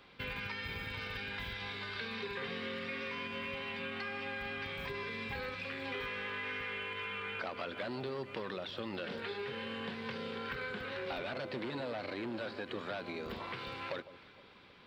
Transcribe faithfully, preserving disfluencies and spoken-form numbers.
Cabalgando por las ondas. Agárrate bien a las riendas de tu radio.